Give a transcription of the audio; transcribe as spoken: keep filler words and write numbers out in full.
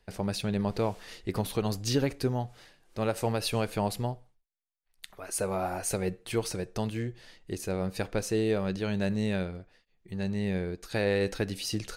la formation Elementor et qu'on se relance directement dans la formation référencement, bah, ça va, ça va être dur, ça va être tendu et ça va me faire passer, on va dire, une année, euh, une année euh, très, très difficile, très